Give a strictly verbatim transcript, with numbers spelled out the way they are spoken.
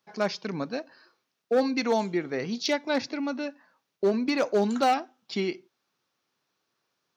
yaklaştırmadı. on bir on birde hiç yaklaştırmadı. on bire onda ki